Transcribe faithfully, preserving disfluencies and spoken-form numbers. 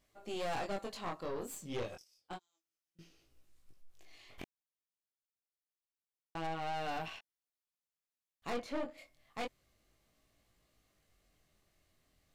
The uh, I got the tacos. Yes. Um, uh, I took I